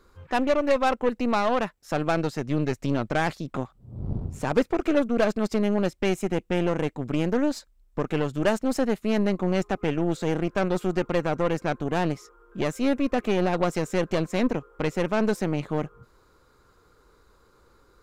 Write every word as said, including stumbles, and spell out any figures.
Cambiaron de barco última hora, salvándose de un destino trágico. ¿Sabes por qué los duraznos tienen una especie de pelo recubriéndolos? Porque los duraznos se defienden con esta pelusa irritando a sus depredadores naturales, y así evita que el agua se acerque al centro, preservándose mejor.